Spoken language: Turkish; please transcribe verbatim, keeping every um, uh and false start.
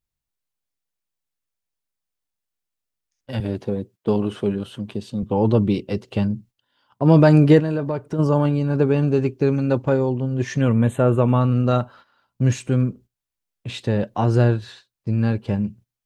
Evet, evet, doğru söylüyorsun kesinlikle. O da bir etken. Ama ben genele baktığın zaman yine de benim dediklerimin de pay olduğunu düşünüyorum. Mesela zamanında Müslüm işte Azer dinlerken